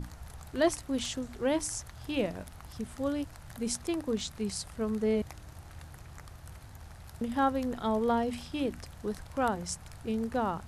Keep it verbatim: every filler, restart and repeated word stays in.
lest we should rest here. He fully distinguished this from the having our life hid with Christ in God.